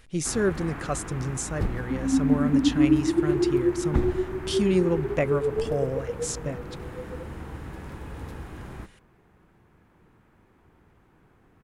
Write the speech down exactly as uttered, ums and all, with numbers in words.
He served in the customs in Siberia, somewhere on the Chinese frontier, some puny little beggar of a Pole, I expect.